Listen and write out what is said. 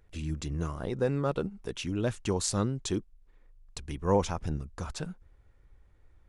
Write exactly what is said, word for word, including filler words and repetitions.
Do you deny, then, madam, that you left your son to... to be brought up in the gutter?"